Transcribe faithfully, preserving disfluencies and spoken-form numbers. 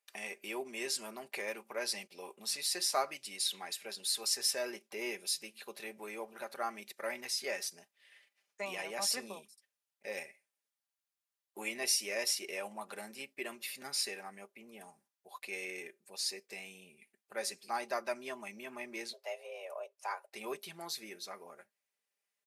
É, eu mesmo, eu não quero, por exemplo, não sei se você sabe disso, mas, por exemplo, se você é C L T, você tem que contribuir obrigatoriamente para o I N S S, né? E Sim, eu aí, contribuo. assim, é, o I N S S é uma grande pirâmide financeira, na minha opinião, porque você tem, por exemplo, na idade da minha mãe, minha mãe mesmo teve, oito- tá, tem oito irmãos vivos agora.